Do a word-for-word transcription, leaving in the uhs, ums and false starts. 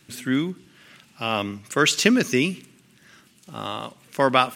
through um, First Timothy uh, for about